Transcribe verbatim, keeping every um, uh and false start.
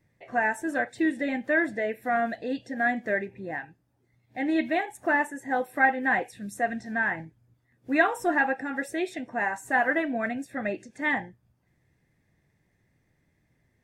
Classes are Tuesday and Thursday from eight to nine thirty p m and the advanced class is held Friday nights from seven to nine. We also have a conversation class Saturday mornings from eight to ten.